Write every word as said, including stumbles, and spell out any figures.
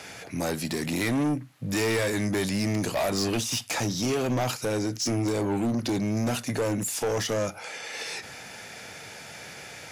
mal wieder gehen, der ja in Berlin gerade so richtig Karriere macht. Da sitzen sehr berühmte Nachtigallenforscher